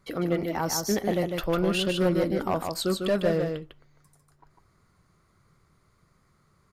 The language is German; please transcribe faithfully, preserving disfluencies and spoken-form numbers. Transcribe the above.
um den ersten elektronisch regulierten Aufzug der Welt.